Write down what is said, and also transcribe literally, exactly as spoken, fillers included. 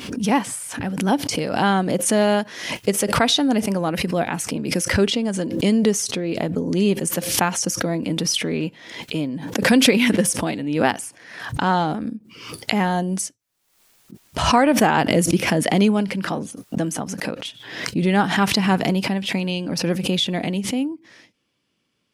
Yes, I would love to. Um, it's a it's a question that I think a lot of people are asking, because coaching as an industry, I believe, is the fastest growing industry in the country at this point in the U S. Um, and part of that is because anyone can call themselves a coach. You do not have to have any kind of training or certification or anything